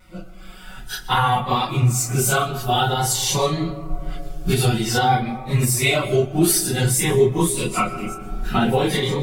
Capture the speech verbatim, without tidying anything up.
Aber insgesamt war das schon, wie soll ich sagen, eine sehr robuste, eine sehr robuste Taktik. Man wollte nicht